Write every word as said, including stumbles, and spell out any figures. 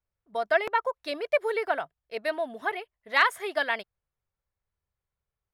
ବଦଳେଇବାକୁ କେମିତି ଭୁଲିଗଲ? ଏବେ ମୋ ମୁହଁରେ ର୍ୟାଶ୍ ହେଇଗଲାଣି!